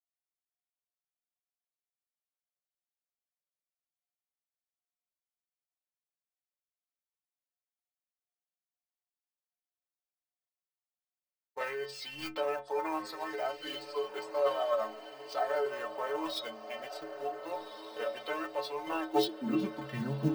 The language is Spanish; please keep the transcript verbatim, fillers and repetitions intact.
Pues sí, todavía fue un avance más grande esto, esta saga de videojuegos en, en ese punto. Eh, a mí también me pasó una cosa curiosa porque yo